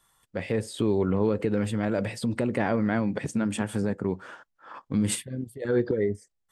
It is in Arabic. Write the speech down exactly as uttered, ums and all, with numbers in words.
بحسه اللي هو كده ماشي معايا، لا بحسه مكلكع قوي معاهم، بحس ان انا مش عارف اذاكره ومش فاهم فيه قوي كويس.